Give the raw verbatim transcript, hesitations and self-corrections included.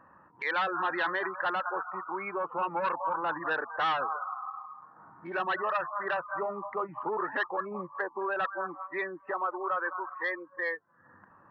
El alma de América la ha constituido su amor por la libertad. Y la mayor aspiración que hoy surge con ímpetu de la conciencia madura de sus gentes